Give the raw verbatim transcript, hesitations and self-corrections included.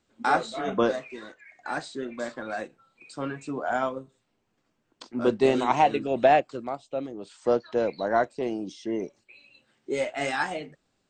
I shook but, back in I shook back in like twenty-two hours. But then I had to go back because my stomach was fucked up. Like I couldn't eat shit. Yeah, hey, I had